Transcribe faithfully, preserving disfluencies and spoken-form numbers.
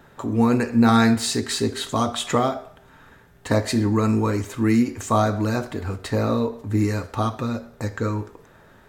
one nine six six Foxtrot. Taxi to runway three five left at Hotel via Papa Echo